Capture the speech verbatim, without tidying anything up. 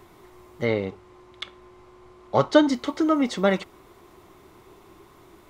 네. 어쩐지 토트넘이 주말에